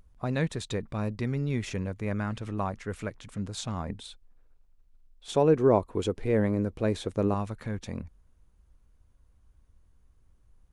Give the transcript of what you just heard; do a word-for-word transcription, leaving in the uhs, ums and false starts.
I noticed it by a diminution of the amount of light reflected from the sides. Solid rock was appearing in the place of the lava coating.